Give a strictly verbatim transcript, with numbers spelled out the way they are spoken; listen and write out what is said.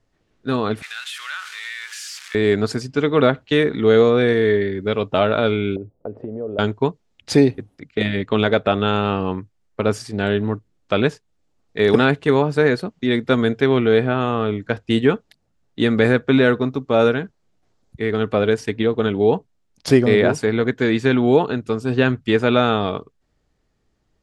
No, el final Shura es... eh, no sé si te recordás que luego de derrotar al, al simio blanco, Sí, que, que con la katana para asesinar inmortales, eh, una vez que vos haces eso, directamente volvés al castillo y en vez de pelear con tu padre, eh, con el padre de Sekiro, con el búho, sí, con el eh, búho. haces lo que te dice el búho, entonces ya empieza la,